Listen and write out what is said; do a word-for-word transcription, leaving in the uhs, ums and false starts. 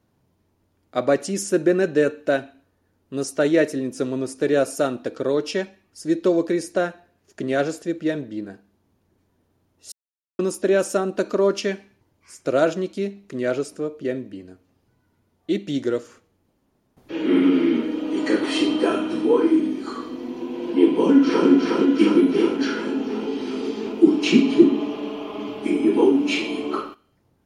Аббатисса Бенедетта, настоятельница монастыря Санта-Кроче, Святого Креста, в княжестве Пьямбино. Монастыря Санта-Кроче, стражники княжества Пьямбино. Эпиграф. И как всегда двое их, не больше и не меньше. Учитель и его ученик.